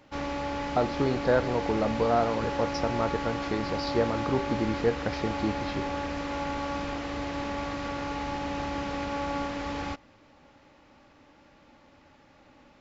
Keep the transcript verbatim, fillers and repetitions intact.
Al suo interno collaborarono le forze armate francesi assieme a gruppi di ricerca scientifici.